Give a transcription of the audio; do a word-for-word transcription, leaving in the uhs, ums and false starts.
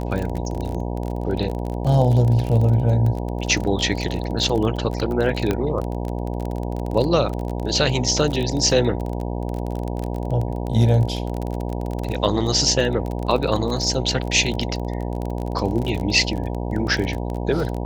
papaya mıydı? Böyle Aa olabilir olabilir aynen. içi bol çekirdekli. Mesela onların tatlarını merak ediyorum ama valla mesela Hindistan cevizini sevmem. Abi iğrenç. E, ananası sevmem. Abi ananas semsert bir şey, git kavun ye mis gibi. Yumuşacık değil mi?